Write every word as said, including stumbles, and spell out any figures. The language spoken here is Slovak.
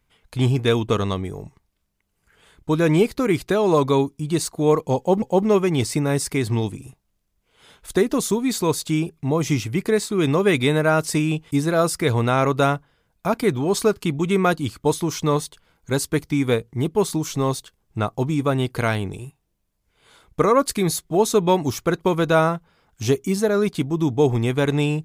knihy Deuteronomium. Podľa niektorých teológov ide skôr o obnovenie Sinajskej zmluvy. V tejto súvislosti Mojžiš vykresľuje novej generácii izraelského národa, aké dôsledky bude mať ich poslušnosť, respektíve neposlušnosť na obývanie krajiny. Prorockým spôsobom už predpovedá, že Izraeliti budú Bohu neverní